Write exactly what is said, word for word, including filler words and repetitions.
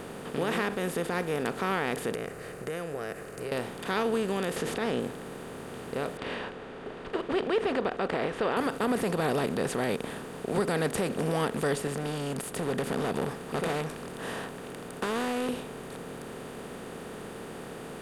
What happens if I get in a car accident? Then what? Yeah. How are we going to sustain? Yep. We we think about, okay, so I'm, I'm going to think about it like this, right? We're going to take want versus needs to a different level, okay? I